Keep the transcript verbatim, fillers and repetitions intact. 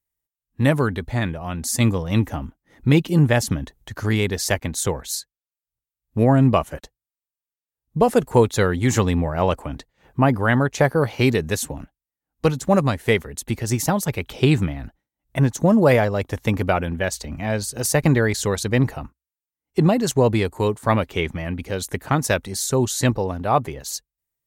Never depend on single income. Make investment to create a second source. Warren Buffett. Buffett quotes are usually more eloquent. My grammar checker hated this one. But it's one of my favorites because he sounds like a caveman, and it's one way I like to think about investing as a secondary source of income. It might as well be a quote from a caveman because the concept is so simple and obvious.